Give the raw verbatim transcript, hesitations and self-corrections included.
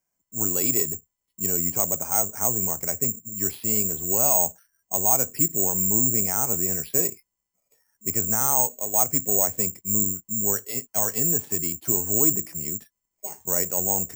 related. You know, you talk about the housing market. I think you're seeing as well, a lot of people are moving out of the inner city because now a lot of people, I think, move were in, are in the city to avoid the commute, yeah. right? A long